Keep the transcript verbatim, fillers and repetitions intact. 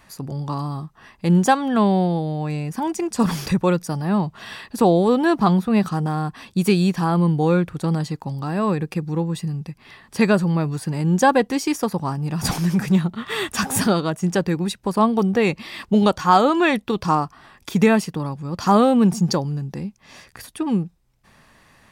그래서 뭔가 엔잡러의 상징처럼 돼버렸잖아요. 그래서 어느 방송에 가나 이제 이 다음은 뭘 도전하실 건가요? 이렇게 물어보시는데 제가 정말 무슨 엔잡의 뜻이 있어서가 아니라 저는 그냥 작사가가 진짜 되고 싶어서 한 건데 뭔가 다음을 또 다 기대하시더라고요. 다음은 진짜 없는데. 그래서 좀